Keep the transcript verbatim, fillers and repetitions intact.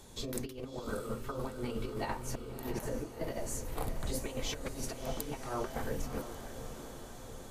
to be in order for when they do that. So we submit this, just make sure we still we have our records.